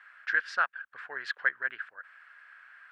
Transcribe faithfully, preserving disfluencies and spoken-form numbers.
drifts up before he's quite ready for it.